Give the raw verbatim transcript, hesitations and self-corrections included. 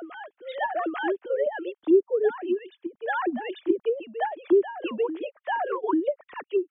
মাস ধরে আমি কি করেছি বৃষ্টিতে বৃষ্টিতে ঠিক তার অনেক থাকে